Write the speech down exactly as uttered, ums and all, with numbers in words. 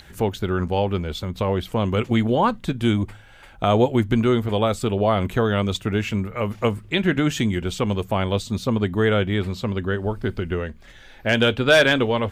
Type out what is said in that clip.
folks that are involved in this, and it's always fun. But we want to do uh, what we've been doing for the last little while and carry on this tradition of, of introducing you to some of the finalists and some of the great ideas and some of the great work that they're doing. And uh, to that end, I want to